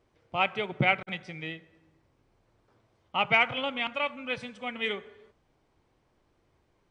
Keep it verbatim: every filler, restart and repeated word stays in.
Party ఒక pattern ఇచ్చింది. ఆ ప్యాటర్న్లో మీ అంతరాత్మను ప్రశ్నించుకోండి. మీరు